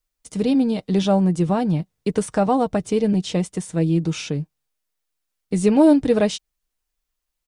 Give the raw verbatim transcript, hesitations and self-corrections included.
Часть времени лежал на диване и тосковал о потерянной части своей души. Зимой он превращался